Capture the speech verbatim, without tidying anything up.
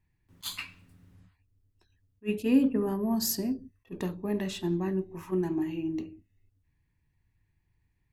Wiki hii Jumamosi, tutakwenda shambani kuvuna mahindi.